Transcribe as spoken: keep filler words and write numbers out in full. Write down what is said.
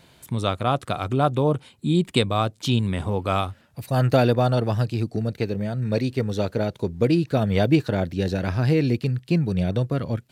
मुज़ाकरात का अगला दौर ईद के बाद चीन में होगा। अफ़गान तालिबान और वहाँ की हुकूमत के दरमियान मरी के मुज़ाकरात को बड़ी कामयाबी करार दिया जा रहा है, लेकिन किन बुनियादों पर और